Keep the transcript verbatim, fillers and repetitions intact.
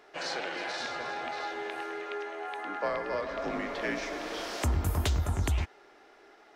biological mutations.